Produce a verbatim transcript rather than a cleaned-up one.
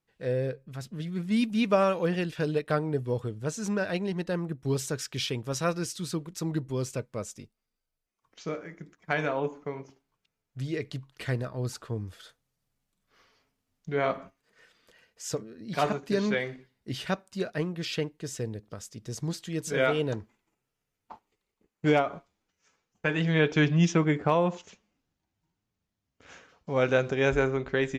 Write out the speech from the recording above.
Äh, was, wie, wie, wie war eure vergangene Woche? Was ist mir eigentlich mit deinem Geburtstagsgeschenk? Was hattest du so zum Geburtstag, Basti? Es ergibt keine Auskunft. Wie ergibt keine Auskunft? Ja. So, ich habe dir, ein, hab dir ein Geschenk gesendet, Basti. Das musst du jetzt ja. erwähnen. Ja. Das hätte ich mir natürlich nie so gekauft. Weil der Andreas ja so ein crazy